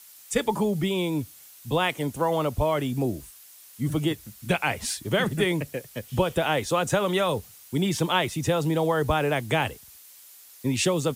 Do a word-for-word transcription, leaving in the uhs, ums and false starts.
typical being black and throwing a party move. You forget the ice. If everything but the ice. So I tell him, yo, we need some ice. He tells me, don't worry about it. I got it. And he shows up